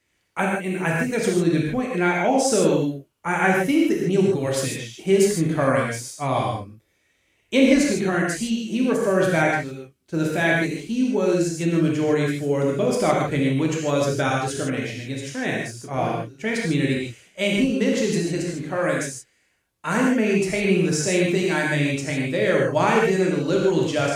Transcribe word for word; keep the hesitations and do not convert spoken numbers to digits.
I, and I think that's a really good point. And I also, I, I think that Neil Gorsuch, his concurrence, um, in his concurrence, he, he refers back to the, to the fact that he was in the majority for the Bostock opinion, which was about discrimination against trans, uh, the trans community. And he mentions in his concurrence, I'm maintaining the same thing I maintained there. Why then are the liberal justice